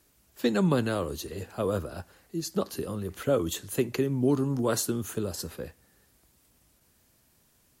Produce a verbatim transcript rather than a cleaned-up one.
Phenomenology, however, is not the only approach to thinking in modern Western philosophy.